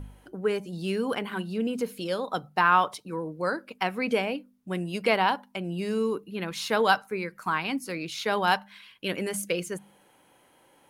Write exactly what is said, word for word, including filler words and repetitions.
with you and how you need to feel about your work every day when you get up and you, you know, show up for your clients or you show up, you know, in the spaces